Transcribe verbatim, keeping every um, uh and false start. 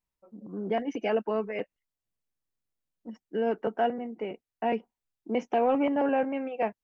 Ya ni siquiera lo puedo ver. Es lo, totalmente. Ay, me está volviendo a hablar mi amiga.